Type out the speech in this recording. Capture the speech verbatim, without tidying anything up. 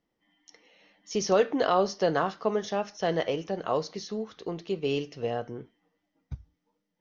Sie sollten aus der Nachkommenschaft seiner Eltern ausgesucht und gewählt werden.